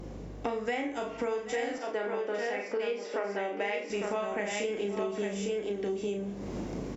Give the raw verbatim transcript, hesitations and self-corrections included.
A van approaches the motorcyclist from the back before crashing into him.